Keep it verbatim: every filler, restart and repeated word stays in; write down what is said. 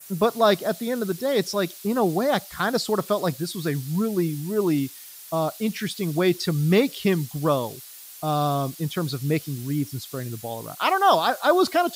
But like at the end of the day, it's like, in a way, I kind of sort of felt like this was a really, really uh, interesting way to make him grow um, in terms of making reads and spreading the ball around. I don't know. I, I was kind of